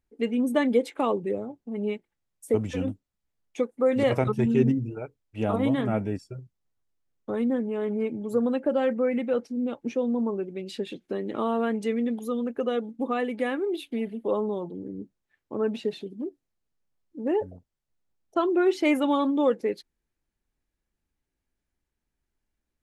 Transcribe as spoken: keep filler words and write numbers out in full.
Beklediğimizden geç kaldı ya. Hani Tabii sektörün canım. çok böyle Zaten ım, tekeliydiler bir yandan aynen neredeyse. aynen yani bu zamana kadar böyle bir atılım yapmış olmamaları beni şaşırttı. Hani aa ben Cemile bu zamana kadar bu hale gelmemiş miydi falan oldum. Yani. Ona bir şaşırdım. Ve tam böyle şey zamanında ortaya